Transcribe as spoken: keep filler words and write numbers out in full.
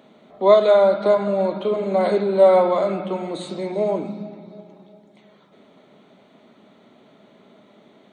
ولا تموتن إلا وأنتم مسلمون.